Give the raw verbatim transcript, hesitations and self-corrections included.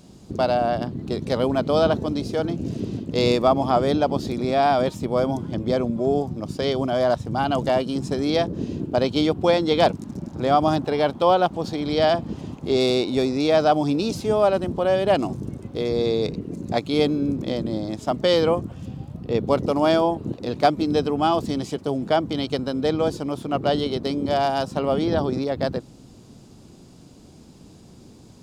para que, que reúna todas las condiciones. Eh, vamos a ver la posibilidad, a ver si podemos enviar un bus, no sé, una vez a la semana o cada quince días, para que ellos puedan llegar. Le vamos a entregar todas las posibilidades eh, y hoy día damos inicio a la temporada de verano. Eh, aquí en, en eh, San Pedro, eh, Puerto Nuevo, el camping de Trumao, si bien es cierto es un camping, hay que entenderlo, eso no es una playa que tenga salvavidas, hoy día acá te